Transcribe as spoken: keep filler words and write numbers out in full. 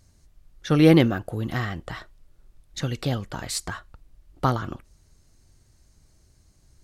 Se oli enemmän kuin ääntä. Se oli keltaista, palanut.